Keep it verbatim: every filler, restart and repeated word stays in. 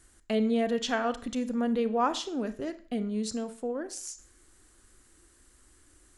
And yet a child could do the Monday washing with it and use no force.